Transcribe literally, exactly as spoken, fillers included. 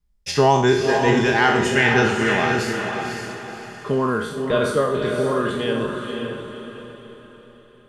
strong that, that maybe the average fan doesn't realize. Corners. Got to start with the corners, man.